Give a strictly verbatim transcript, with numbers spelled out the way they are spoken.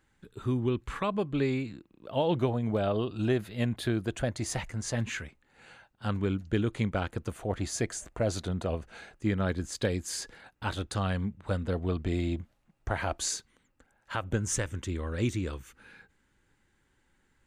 who will probably, all going well, live into the twenty-second century. And we'll be looking back at the forty-sixth President of the United States at a time when there will be perhaps have been seventy or eighty of